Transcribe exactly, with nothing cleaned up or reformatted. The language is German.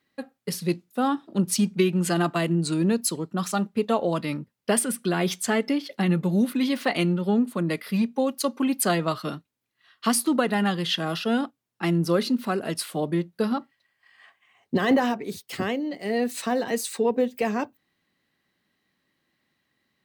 ist Witwer und zieht wegen seiner beiden Söhne zurück nach Sankt Peter-Ording. Das ist gleichzeitig eine berufliche Veränderung von der Kripo zur Polizeiwache. Hast du bei deiner Recherche einen solchen Fall als Vorbild gehabt? Nein, da habe ich keinen äh, Fall als Vorbild gehabt.